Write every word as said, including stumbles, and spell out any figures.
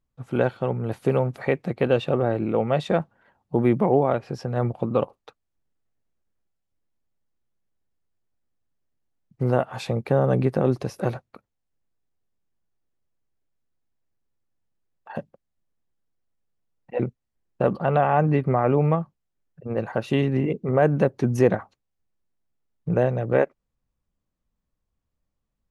وفي الاخر ملفينهم في حتة كده شبه القماشة، وبيبيعوها على اساس ان هي مخدرات. لا، عشان كده انا جيت قلت اسألك. حلو. طب انا عندي معلومة ان الحشيش دي مادة بتتزرع، ده نبات.